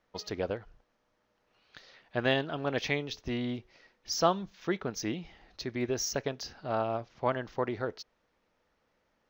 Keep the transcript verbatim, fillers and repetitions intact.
together. And then I'm going to change the sum frequency to be this second uh, four hundred forty hertz.